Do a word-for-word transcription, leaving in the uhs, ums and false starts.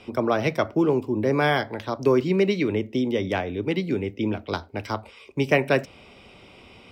กำไรให้กับผู้ลงทุนได้มากนะครับโดยที่ไม่ได้อยู่ในธีมใหญ่ๆหรือไม่ได้อยู่ในธีมหลักๆนะครับมีการกระ